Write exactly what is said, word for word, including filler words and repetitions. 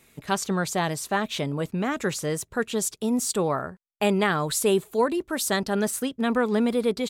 customer satisfaction with mattresses purchased in-store. And now save forty percent on the Sleep Number limited edition